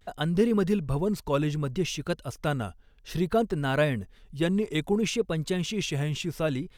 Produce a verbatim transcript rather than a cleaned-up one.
अंधेरीमधील भवन्स कॉलेजमध्ये शिकत असताना श्रीकांत नारायण यांनी एकोणीसशे पंचाऐंशी शहाऐंशी साली